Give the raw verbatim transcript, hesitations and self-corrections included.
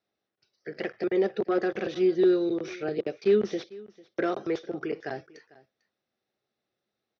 El tractament actual dels residus radioactius és, però, més complicat.